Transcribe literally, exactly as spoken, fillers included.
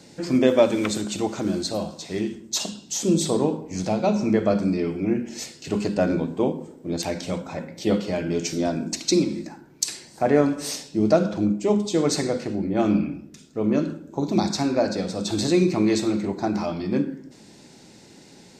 분배받은 것을 기록하면서 제일 첫 순서로 유다가 분배받은 내용을 기록했다는 것도 우리가 잘 기억하, 기억해야 할 매우 중요한 특징입니다. 가령 요단 동쪽 지역을 생각해 보면 그러면 거기도 마찬가지여서 전체적인 경계선을 기록한 다음에는